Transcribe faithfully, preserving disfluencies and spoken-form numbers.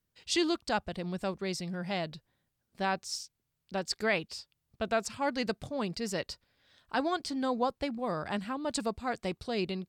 She looked up at him without raising her head. That's... that's great. But that's hardly the point, is it? I want to know what they were and how much of a part they played in